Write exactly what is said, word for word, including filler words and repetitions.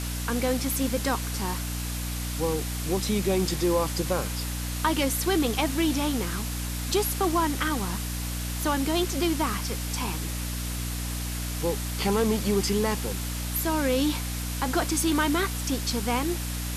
I'm going to see the doctor. Well, what are you going to do after that? I go swimming every day now, just for one hour. So I'm going to do that at ten. Well, can I meet you at eleven? Sorry, I've got to see my maths teacher then.